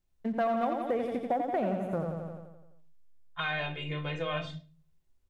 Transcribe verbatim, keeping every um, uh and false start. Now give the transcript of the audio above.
Então, não sei se compensa. Ai, amiga, mas eu acho.